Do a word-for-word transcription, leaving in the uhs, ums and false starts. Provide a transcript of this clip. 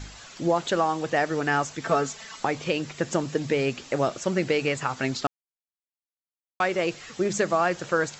watch along with everyone else, because I think that something big, well, something big is happening tonight. Friday, we've survived the first